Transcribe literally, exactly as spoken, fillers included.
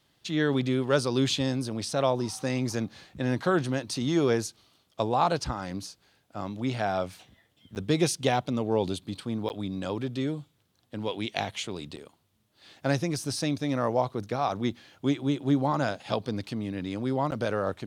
Each year we do resolutions and we set all these things. And, and an encouragement to you is a lot of times um, we have the biggest gap in the world is between what we know to do and what we actually do. And I think it's the same thing in our walk with God. We we we, we want to help in the community and we want to better our community.